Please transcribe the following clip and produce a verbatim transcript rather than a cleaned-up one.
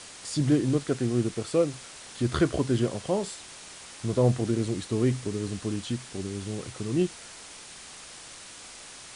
cibler une autre catégorie de personnes qui est très protégée en France, notamment pour des raisons historiques, pour des raisons politiques, pour des raisons économiques.